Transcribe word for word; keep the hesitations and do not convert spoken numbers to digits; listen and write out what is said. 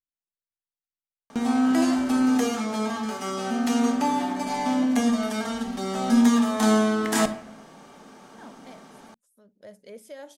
Esse eu acho